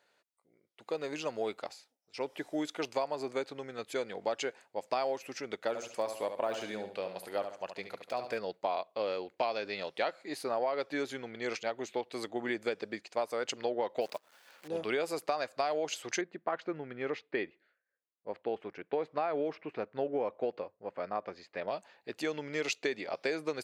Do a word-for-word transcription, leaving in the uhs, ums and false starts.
Тук не виждам логика аз. Защото ти хубаво искаш двама за двете номинационни. Обаче в най-лошо случай да кажеш, че това с това правиш един от Мастагарков, Мартин Капитан, те не отпада, е, отпада един от тях и се налага ти да си номинираш някой, защото сте загубили двете битки. Това са вече много акота. Да. Но дори да се стане в най-лоши случай, ти пак ще номинираш Теди. В този случай. Тоест най-лошото след много акота в едната система е ти да номинираш Теди. А тези да не